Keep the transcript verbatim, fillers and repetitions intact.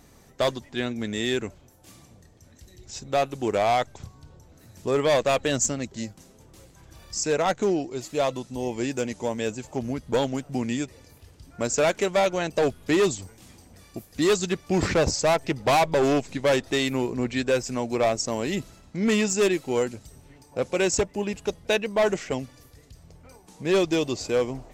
tal do Triângulo Mineiro, Cidade do Buraco. Lorival, eu tava pensando aqui, será que o, esse viaduto novo aí da Nicomese ficou muito bom, muito bonito, mas será que ele vai aguentar o peso? O peso de puxa-saco e baba-ovo que vai ter aí no, no dia dessa inauguração aí? Misericórdia. Vai parecer política até debaixo do chão. Meu Deus do céu, viu?